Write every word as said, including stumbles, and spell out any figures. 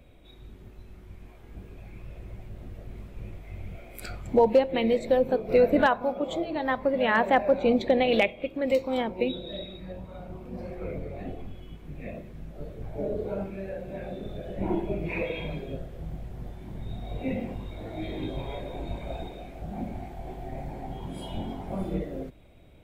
वो भी आप मैनेज कर सकते हो। सिर्फ आपको कुछ नहीं करना, आपको सिर्फ यहाँ से आपको चेंज करना है। इलेक्ट्रिक में देखो यहाँ पे